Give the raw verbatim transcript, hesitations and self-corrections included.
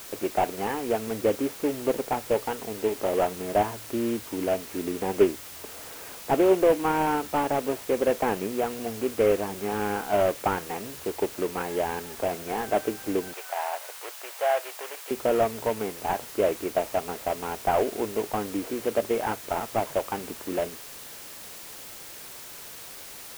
sekitarnya yang menjadi sumber pasokan untuk bawang merah di bulan Juli nanti. Tapi untuk para bosku petani yang mungkin daerahnya eh, panen cukup lumayan banyak tapi belum kita sebut, bisa ditulis di kolom komentar biar kita sama-sama tahu untuk kondisi seperti apa pasokan di bulan